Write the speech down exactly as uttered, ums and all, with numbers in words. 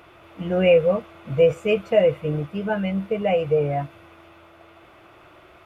Luego desecha definitivamente la idea.